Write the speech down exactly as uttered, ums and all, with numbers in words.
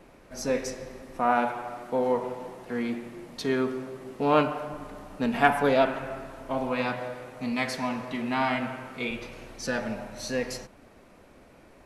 six, five, four, three, two, one. Then halfway up, all the way up. And next one, do nine, eight, seven, six,